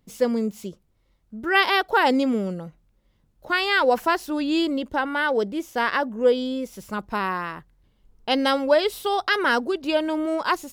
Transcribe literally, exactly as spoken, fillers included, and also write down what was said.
Semunti. Bra e kwa animu no. Kwan a wofa so yi nipa ma wodi sa agro yi sesa pa. Enam wei so ama agudie no mu asesa